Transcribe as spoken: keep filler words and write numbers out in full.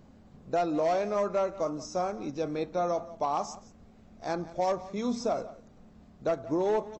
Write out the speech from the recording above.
The law and order concern is a matter of past, and for future, the growth